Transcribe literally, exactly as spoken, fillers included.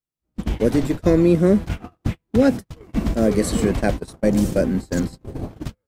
What did you call me, huh? What? Oh, I guess I should have tapped the Spidey button since